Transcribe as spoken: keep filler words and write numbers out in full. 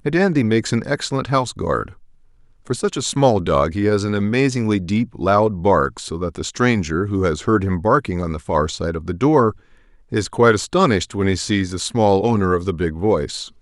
and Andy makes an excellent house guard. For such a small dog, he has an amazingly deep, loud bark, so that the stranger, who has heard him barking on the far side of the door, is quite astonished when he sees the small owner of the big voice.